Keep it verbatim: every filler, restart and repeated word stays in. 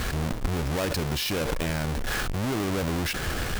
who have righted the ship and really revolutionized.